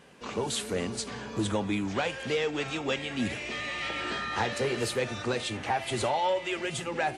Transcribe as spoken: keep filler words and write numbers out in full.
Close friends who's gonna be right there with you when you need them. I tell you, this record collection captures all the original rap